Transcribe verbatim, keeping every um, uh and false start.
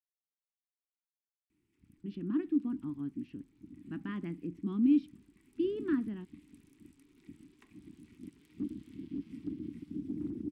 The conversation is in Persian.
مر طوفان آغاز می شد و بعد از اتمامش بی معذرت